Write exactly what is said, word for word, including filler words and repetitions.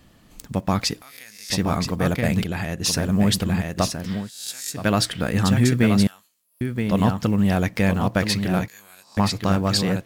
vapaaksi agentiksi, vai onko vielä penkilähetissä, ei muista, mutta pelasi kyllä ihan hyvin. hyvin. Ton ottelun jälkeen Apexi kyllä maassa taivaasi, että